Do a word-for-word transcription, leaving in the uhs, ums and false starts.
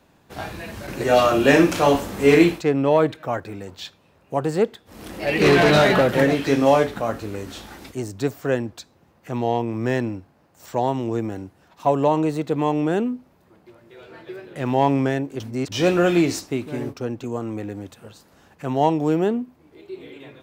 Yeah, length of arytenoid cartilage. What is it? Arytenoid cartilage. Arytenoid cartilage is different among men from women. How long is it among men? Among men, it is generally speaking twenty-one millimeters. Among women?